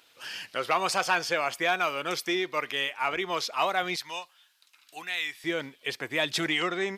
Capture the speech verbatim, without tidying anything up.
Nos vamos a San Sebastián, a Donosti, porque abrimos ahora mismo una edición especial Txuri Urdin